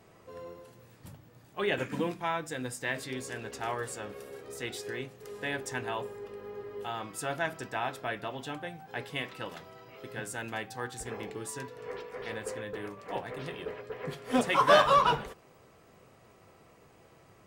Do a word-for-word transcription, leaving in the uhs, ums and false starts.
Oh yeah, the balloon pods and the statues and the towers of stage three, they have ten health. Um, so if I have to dodge by double jumping, I can't kill them, because then my torch is going to be boosted, and it's going to do... Oh, I can hit you. Take that.